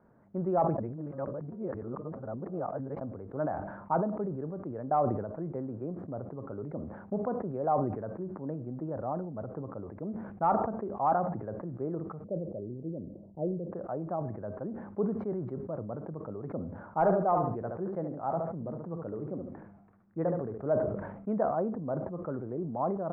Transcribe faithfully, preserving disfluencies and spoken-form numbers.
இந்தியாவின் அதன்படி இருபத்தி இரண்டாவது இடத்தில் டெல்லி எய்ம்ஸ் மருத்துவக் கல்லூரியும், முப்பத்தி ஏழாவது இடத்தில் புனே இந்திய ராணுவ மருத்துவக் கல்லூரியும், நாற்பத்தி ஆறாவது இடத்தில் வேலூர் கிறிஸ்தவ கல்லூரியும், ஐம்பத்தி ஐந்தாவது இடத்தில் புதுச்சேரி ஜிப்மர் மருத்துவக் கல்லூரியும், அறுபதாவது இடத்தில் சென்னை அரசு மருத்துவக் கல்லூரியும் இடம் பிடித்துள்ளது. இந்த ஐந்து மருத்துவக் கல்லூரிகளில் மாநில